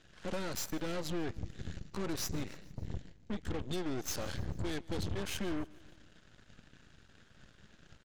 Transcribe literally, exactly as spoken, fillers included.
rast i razvoj korisnih mikrogljivica koje pospješuju